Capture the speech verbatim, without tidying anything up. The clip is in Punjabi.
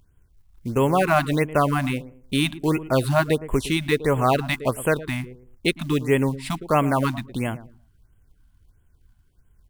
ਦੋਵਾਂ ਰਾਜਨੇਤਾਵਾਂ ਨੇ ਈਦ ਉਲ ਅਜ਼ਹਾ ਦੇ ਖੁਸ਼ੀ ਦੇ ਤਿਉਹਾਰ ਦੇ ਅਵਸਰ ਤੇ ਇੱਕ ਦੂਜੇ ਨੂੰ ਸ਼ੁਭਕਾਮਨਾਵਾਂ ਦਿੱਤੀਆਂ।